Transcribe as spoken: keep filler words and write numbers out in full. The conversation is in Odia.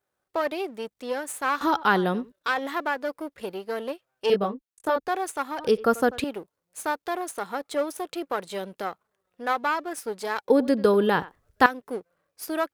ପରେ ଦ୍ୱିତୀୟ ଶାହ ଆଲମ ଆହ୍ଲାବାଦକୁ ଫେରିଗଲେ ଏବଂ ସତରଶହ ଏକଷଠି ରୁ ସତରଶହ ଚଉଷଠି ପର୍ଯ୍ୟନ୍ତ ନବାବ ସୁଜା ଉଦ୍ ଦୌଲା ତାଙ୍କୁ ସୁରକ୍ଷା